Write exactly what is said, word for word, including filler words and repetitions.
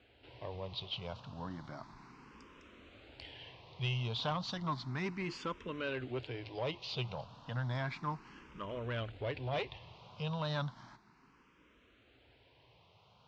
are ones that you have to worry about. The uh, sound signals may be supplemented with a light signal, international and all around, quite light, inland.